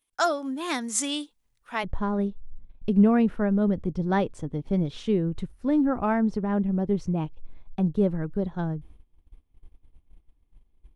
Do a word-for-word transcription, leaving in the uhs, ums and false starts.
"Oh, Mamsie!" cried Polly, ignoring for a moment the delights of the finished shoe, to fling her arms around her mother's neck and give her a good hug.